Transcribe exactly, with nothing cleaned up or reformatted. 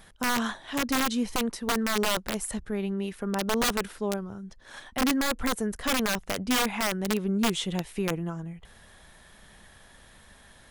Ah, how dared you think to win my love by separating me from my beloved Florimond, and in my presence cutting off that dear hand that even you should have feared and honored?